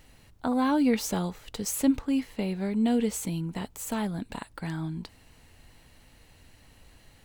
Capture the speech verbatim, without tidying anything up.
Allow yourself to simply favor noticing that silent background.